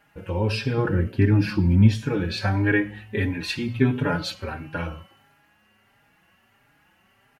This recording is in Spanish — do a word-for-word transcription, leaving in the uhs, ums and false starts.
El feto óseo requiere un suministro de sangre en el sitio trasplantado.